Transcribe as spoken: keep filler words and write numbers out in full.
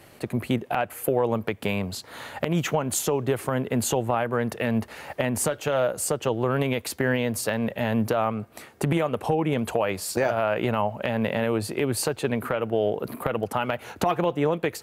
to compete at four Olympic Games, and each one so different and so vibrant, and and such a such a learning experience, and and um, to be on the podium twice, yeah. uh, you know, and and it was it was such an incredible incredible time. I talk about the Olympics.